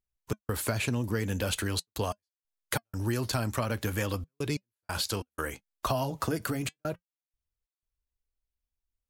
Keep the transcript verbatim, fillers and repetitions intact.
with professional-grade industrial supplies, covering real-time product availability, fast delivery. Call, click Grainger.